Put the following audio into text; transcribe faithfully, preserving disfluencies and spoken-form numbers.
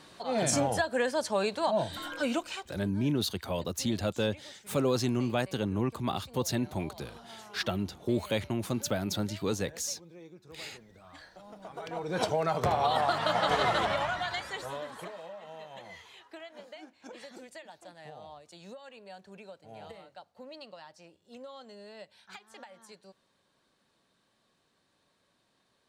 진짜 그래서 저희도 아, 이렇게 einen Minusrekord erzielt hatte, verlor sie nun weitere null Komma acht Prozentpunkte. Stand Hochrechnung von zweiundzwanzig Uhr sechs. 그랬는데 이제 둘째를 낳았잖아요. 이제 유월이면 돌이거든요. 그러니까 고민인 거예요. 아직 인원을 할지 말지도.